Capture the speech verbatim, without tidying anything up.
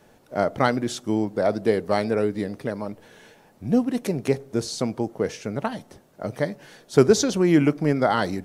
uh, primary school the other day at Wynrode in Claremont. Nobody can get this simple question right, okay? So this is where you look me in the eye. You